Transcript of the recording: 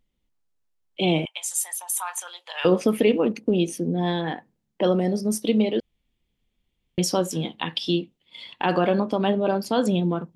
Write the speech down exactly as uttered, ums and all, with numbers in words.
É, essa sensação de solidão. Eu sofri muito com isso, na, pelo menos nos primeiros meses sozinha. Aqui, agora eu não tô mais morando sozinha, eu moro com